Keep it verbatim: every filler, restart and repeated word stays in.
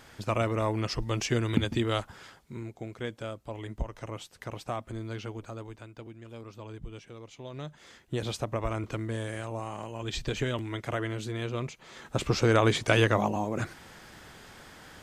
és de rebre una subvenció nominativa concreta per l'import que, rest, que restava pendent d'executar de vuitanta-vuit mil euros de la Diputació de Barcelona. Ja s'està preparant també la, la licitació i al moment que rebin els diners doncs, es procedirà a licitar i acabar l'obra.